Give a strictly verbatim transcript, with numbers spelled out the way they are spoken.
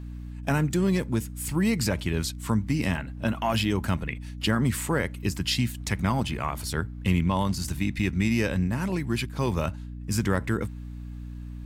And I'm doing it with three executives from B N, an Agio company. Jeremy Frick is the Chief Technology Officer, Amy Mullins is the V P of Media, and Natalie Ryzhikova is the Director of